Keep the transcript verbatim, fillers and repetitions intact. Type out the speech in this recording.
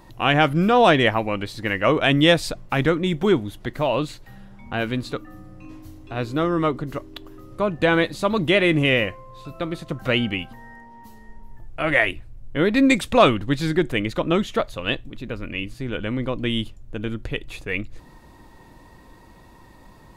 I have no idea how well this is going to go. And yes, I don't need wheels because I have installed... Has no remote control. God damn it. Someone get in here. Don't be such a baby. Okay. It didn't explode, which is a good thing. It's got no struts on it, which it doesn't need. See, look, then we got the, the little pitch thing.